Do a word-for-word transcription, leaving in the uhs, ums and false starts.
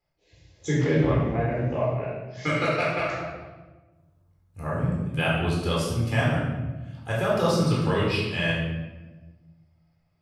It's a good one. I hadn't thought of that. All right. That was Dustin Canner. I found Dustin's approach and